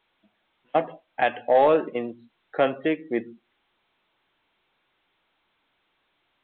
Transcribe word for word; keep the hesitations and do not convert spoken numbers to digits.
not at all in conflict with